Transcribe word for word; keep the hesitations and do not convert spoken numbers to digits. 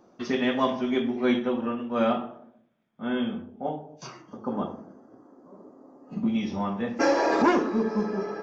대체 내 마음속에 뭐가 있다고 그러는 거야? 에휴, 어? 잠깐만. 기분이 이상한데?